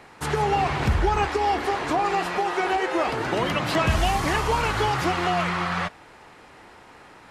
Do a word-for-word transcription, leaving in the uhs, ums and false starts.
Go on! What a goal from Carlos Bocanegra! Lloyd will try a long hit. What a goal from Lloyd!